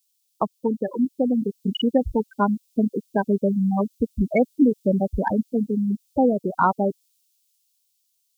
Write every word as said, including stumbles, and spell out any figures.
Aufgrund der Umstellung des Computerprogramms konnte ich darüber hinaus bis zum elften Dezember für Einzelunternehmen Steuer bearbeiten.